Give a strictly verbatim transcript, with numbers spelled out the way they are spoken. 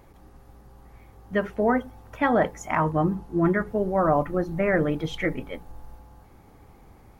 The fourth Telex album, "Wonderful World", was barely distributed.